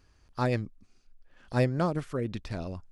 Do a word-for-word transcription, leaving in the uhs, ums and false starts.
I am, I am not afraid to tell.